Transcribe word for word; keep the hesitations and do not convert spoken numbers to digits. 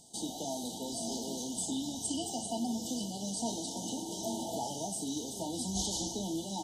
¿Sigues gastando mucho dinero en eso de los coches? La verdad sí, es que a veces mucha gente me mira